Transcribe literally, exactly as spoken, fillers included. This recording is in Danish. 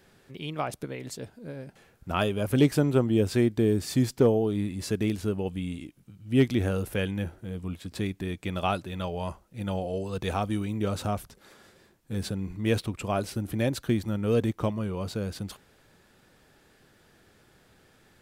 en envejsbevægelse. Øh. Nej, i hvert fald ikke sådan, som vi har set øh, sidste år i, i særdeleshed, hvor vi virkelig havde faldende øh, volatilitet øh, generelt ind over, ind over året, og det har vi jo egentlig også haft øh, sådan mere strukturelt siden finanskrisen, og noget af det kommer jo også af central